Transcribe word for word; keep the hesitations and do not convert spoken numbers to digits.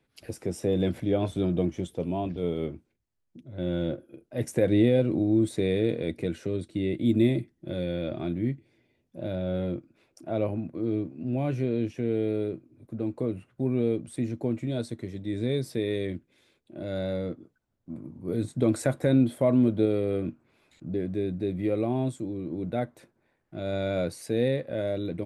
Est-ce que c'est l'influence donc donc, justement de euh, extérieure ou c'est euh, quelque chose qui est inné euh, en lui? Euh, alors, euh, moi, je, je- donc, euh, pour, euh, si je continue à ce que je disais, c'est euh, euh, donc certaines formes de, de, de, de violence ou, ou d'actes, euh, c'est euh,